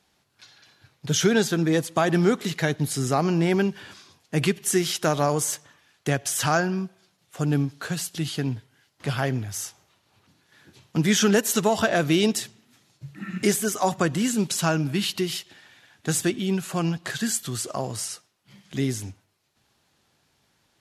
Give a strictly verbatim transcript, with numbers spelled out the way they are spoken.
Und das Schöne ist, wenn wir jetzt beide Möglichkeiten zusammennehmen, ergibt sich daraus der Psalm von dem köstlichen Geheimnis. Und wie schon letzte Woche erwähnt, ist es auch bei diesem Psalm wichtig, dass wir ihn von Christus aus lesen.